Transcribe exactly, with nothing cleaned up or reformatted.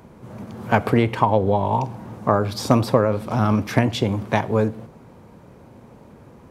a pretty tall wall or some sort of um, trenching that would